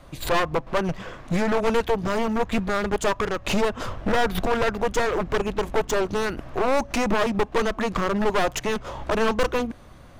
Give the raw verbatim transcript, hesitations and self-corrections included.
साहब अपन ये लोगों ने तो भाई हम लोग की बैंड बचा कर रखी है। लेट्स गो लेट्स गो, चल ऊपर की तरफ को चलते हैं। ओके भाई बप्पन अपने घर हम लोग आ चुके हैं और यहाँ पर कहीं